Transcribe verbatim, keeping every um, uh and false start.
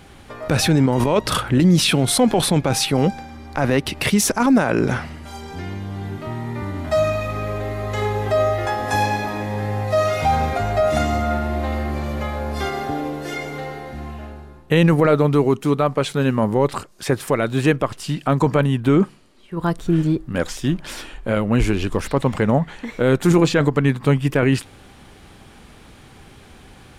Passionnément Vôtre, l'émission cent pour cent passion avec Chris Arnal. Et nous voilà donc de retour dans Passionnément Vôtre, cette fois la deuxième partie en compagnie de... Yura Kindi. Merci. Euh, oui, je n'écorche pas ton prénom. Euh, toujours aussi en compagnie de ton guitariste